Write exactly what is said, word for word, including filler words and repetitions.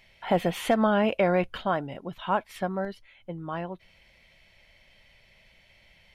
has a semi-arid climate with hot summers and mild